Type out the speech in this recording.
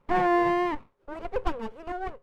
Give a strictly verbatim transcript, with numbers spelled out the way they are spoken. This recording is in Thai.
เออเฮ้ยแล้วไปฝั่งโน้นที่นู่น